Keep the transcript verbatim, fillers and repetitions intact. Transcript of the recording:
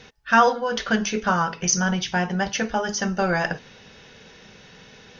Howellwood Country Park is managed by the Metropolitan Borough of